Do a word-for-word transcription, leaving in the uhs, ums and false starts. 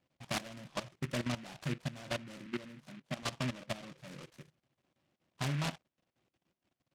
કારણે હોસ્પિટલમાં દાખલ થનારા દર્દીઓની સંખ્યામાં પણ વધારો થયો છે. હાલમાં